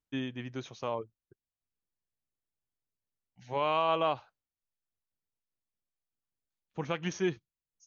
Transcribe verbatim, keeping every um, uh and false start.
des, des vidéos sur ça. Voilà. Pour le faire glisser.